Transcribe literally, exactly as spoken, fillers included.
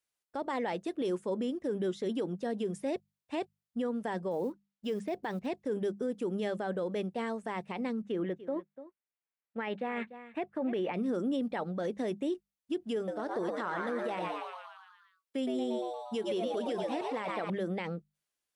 Có ba loại chất liệu phổ biến thường được sử dụng cho giường xếp: thép, nhôm và gỗ. Giường xếp bằng thép thường được ưa chuộng nhờ vào độ bền cao và khả năng chịu lực tốt. Ngoài ra, thép không bị ảnh hưởng nghiêm trọng bởi thời tiết, giúp giường có tuổi thọ lâu dài. Tuy nhiên, nhược điểm của giường thép là trọng lượng nặng.